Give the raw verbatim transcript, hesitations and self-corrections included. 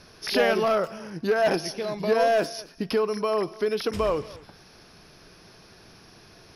Chandler! Yes! Yes! He killed them both! Finish them both!